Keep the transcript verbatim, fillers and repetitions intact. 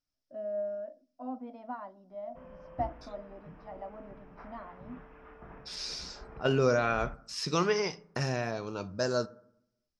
eh, opere valide rispetto agli, ori- ai lavori originali? Allora, secondo me è una bella